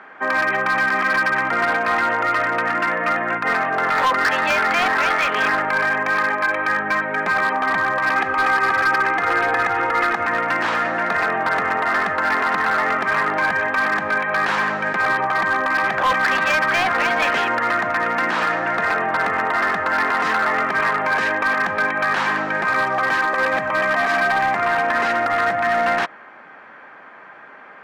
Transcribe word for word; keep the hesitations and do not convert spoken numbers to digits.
Propriété musée libre. Propriété musée libre.